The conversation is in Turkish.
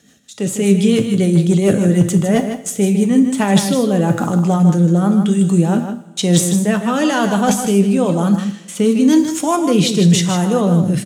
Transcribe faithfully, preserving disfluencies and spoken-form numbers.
İşte sevgi ile ilgili öğretide sevginin tersi olarak adlandırılan duyguya, içerisinde hala daha sevgi olan, sevginin form değiştirmiş hali olan öfke